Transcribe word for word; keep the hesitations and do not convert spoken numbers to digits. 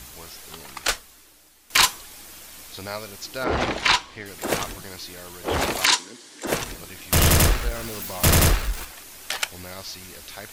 was in. So now that it's done, here at the top we're going to see our original document. But if you scroll down to the bottom, we'll now see a type